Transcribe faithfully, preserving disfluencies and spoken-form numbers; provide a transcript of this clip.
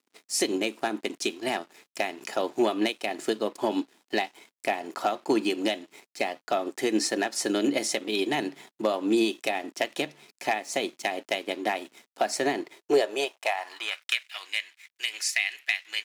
ซึ่งในความเป็นจริงแล้วการเข้าร่วมในการฝึกอบรมและการขอกู้ยืมเงินจากกองทุนสนับสนุน เอส เอ็ม อี นั้นบ่มีการจัดเก็บค่าใช้จ่ายแต่อย่างใดเพราะฉะนั้นเมื่อมีการเรียกเก็บเอาเงิน หนึ่งแสนแปดหมื่น